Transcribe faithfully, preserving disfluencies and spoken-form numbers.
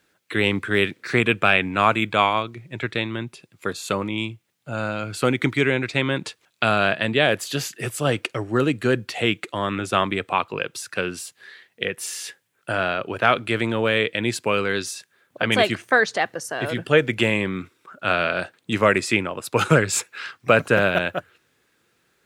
game created created by Naughty Dog Entertainment for Sony uh, Sony Computer Entertainment. Uh, and yeah, it's just it's like a really good take on the zombie apocalypse because it's uh, without giving away any spoilers. I mean, it's like if you first episode, if you played the game, uh, you've already seen all the spoilers. But uh,